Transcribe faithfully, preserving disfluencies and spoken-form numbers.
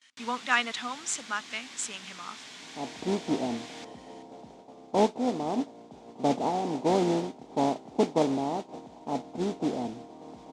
You won't dine at home? Said Matte, seeing him off. At two p.m. Okay, Mom, but I am going for football match at three p.m.